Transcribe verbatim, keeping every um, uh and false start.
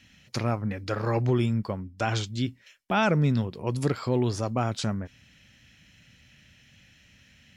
travne drobulinkom daždi, pár minút od vrcholu zabáčame